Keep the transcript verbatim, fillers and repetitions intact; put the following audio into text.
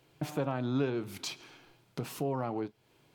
life that I lived before I was